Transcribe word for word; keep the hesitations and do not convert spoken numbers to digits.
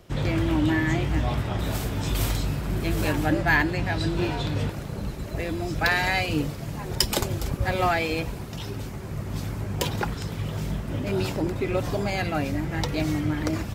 แกงหน่อไม้ค่ะแกงแบบหวานๆเลยค่ะวันนี้เติมลงไปอร่อยไม่มีผงชูรสก็ไม่อร่อยนะคะแกงหน่อไม้